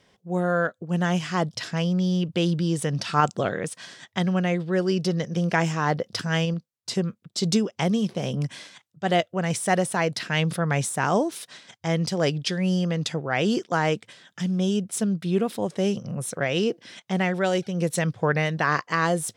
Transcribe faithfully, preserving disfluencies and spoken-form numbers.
were when I had tiny babies and toddlers, and when I really didn't think I had time to to do anything. But it, when I set aside time for myself and to like dream and to write, like I made some beautiful things, right? And I really think it's important that as